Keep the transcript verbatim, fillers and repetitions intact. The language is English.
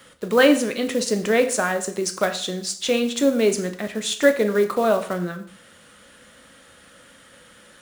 The blaze of interest in Drake's eyes at these questions changed to amazement at her stricken recoil from them.